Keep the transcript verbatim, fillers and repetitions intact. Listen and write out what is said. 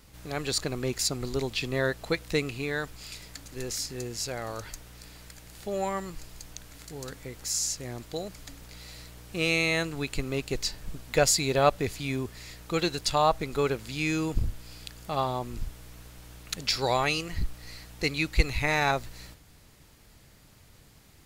And I'm just going to make some little generic quick thing here. This is our form, for example, and we can make it gussy it up. If you go to the top and go to View, um, Drawing, then you can have